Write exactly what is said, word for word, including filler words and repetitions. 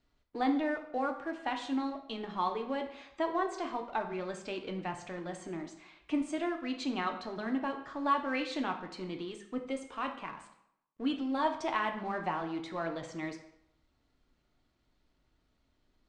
lender, or professional in Hollywood that wants to help our real estate investor listeners, consider reaching out to learn about collaboration opportunities with this podcast. We'd love to add more value to our listeners